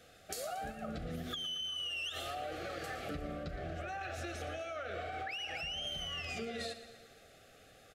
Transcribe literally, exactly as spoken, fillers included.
Francis Warren!